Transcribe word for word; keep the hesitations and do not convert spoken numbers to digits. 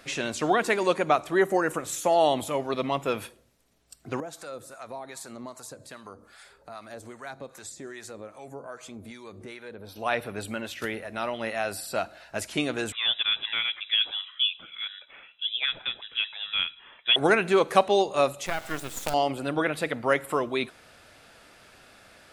And so we're going to take a look at about three or four different Psalms over the month of, the rest of, of August and the month of September um, as we wrap up this series of an overarching view of David, of his life, of his ministry, and not only as uh, as king of Israel. We're going to do a couple of chapters of Psalms, and then we're going to take a break for a week.